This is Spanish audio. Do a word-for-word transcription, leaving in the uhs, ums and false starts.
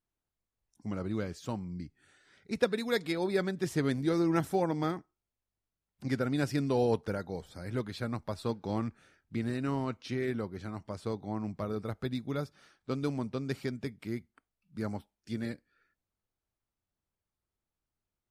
como la película de zombie. Esta película que obviamente se vendió de una forma que termina siendo otra cosa. Es lo que ya nos pasó con Viene de Noche, lo que ya nos pasó con un par de otras películas, donde un montón de gente que, digamos, tiene